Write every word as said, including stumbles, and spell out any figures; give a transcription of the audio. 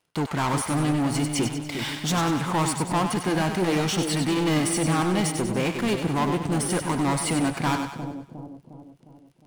U pravoslavnoj muzici. Žanr horskog koncerta datira još od sredine sedamnaestog veka i prvobitno se odnosio na kratko